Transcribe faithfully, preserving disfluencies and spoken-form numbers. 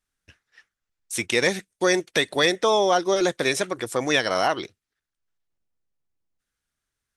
Si quieres, cuen- te cuento algo de la experiencia porque fue muy agradable.